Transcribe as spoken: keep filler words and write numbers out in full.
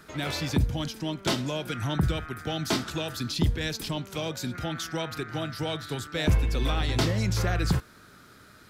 Now she's in punch drunk, dumb love, and humped up with bums and clubs and cheap ass chump thugs and punk scrubs that run drugs. Those bastards are lying. They ain't satisfied.